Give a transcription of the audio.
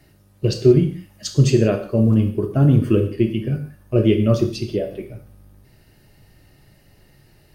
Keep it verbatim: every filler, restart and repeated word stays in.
L'estudi és considerat com una important i influent crítica a la diagnosi psiquiàtrica.